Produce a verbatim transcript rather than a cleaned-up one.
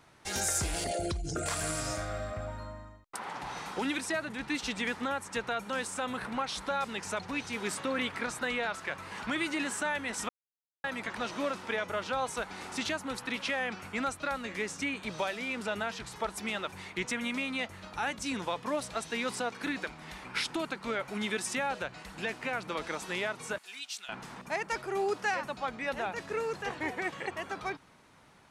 Универсиада две тысячи девятнадцать – это одно из самых масштабных событий в истории Красноярска. Мы видели сами, своими, как наш город преображался. Сейчас мы встречаем иностранных гостей и болеем за наших спортсменов. И тем не менее, один вопрос остается открытым. Что такое универсиада для каждого красноярца лично? Это круто! Это победа! Это круто! Это победа!